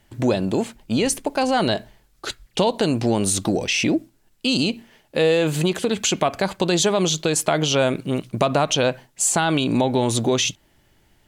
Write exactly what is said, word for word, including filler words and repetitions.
błędów jest pokazane, kto ten błąd zgłosił i w niektórych przypadkach podejrzewam, że to jest tak, że badacze sami mogą zgłosić